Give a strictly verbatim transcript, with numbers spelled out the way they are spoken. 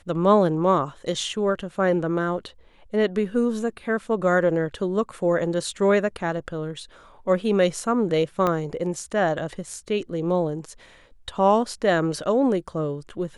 The mullein moth is sure to find them out, and it behooves the careful gardener to look for and destroy the caterpillars, or he may someday find, instead of his stately mulleins, tall stems only clothed with